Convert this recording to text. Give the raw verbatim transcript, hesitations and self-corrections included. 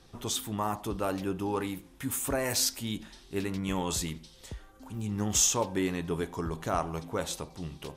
molto sfumato dagli odori più freschi e legnosi, quindi non so bene dove collocarlo, è questo appunto.